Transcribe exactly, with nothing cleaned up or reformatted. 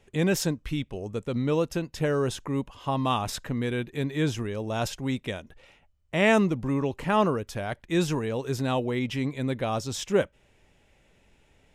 innocent people that the militant terrorist group Hamas committed in Israel last weekend, and the brutal counterattack Israel is now waging in the Gaza Strip.